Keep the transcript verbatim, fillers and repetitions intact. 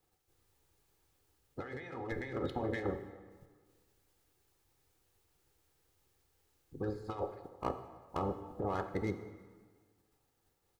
ريفيرو ريفيرو اسمه ريفيرو بالظبط. اه اه اوعى تجيب